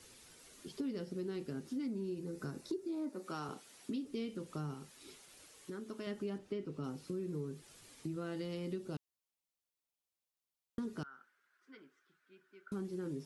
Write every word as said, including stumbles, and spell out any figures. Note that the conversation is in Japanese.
一人で遊べないから常になんか来てとか見てとかなんとか役やってとかそういうのを言われるからなんか常に付きっきりっていう感じなんです。